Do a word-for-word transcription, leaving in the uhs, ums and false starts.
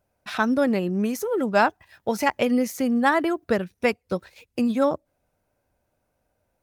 trabajando en el mismo lugar, o sea, el escenario perfecto. Y yo